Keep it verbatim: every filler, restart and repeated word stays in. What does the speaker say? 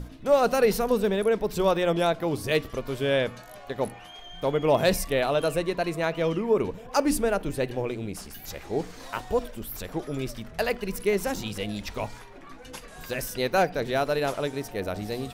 No a tady samozřejmě nebudeme potřebovat jenom nějakou zeď, protože jako to by bylo hezké, ale ta zeď je tady z nějakého důvodu, aby jsme na tu zeď mohli umístit střechu a pod tu střechu umístit elektrické zařízeníčko. Přesně tak, takže já tady dám elektrické zařízeníčko.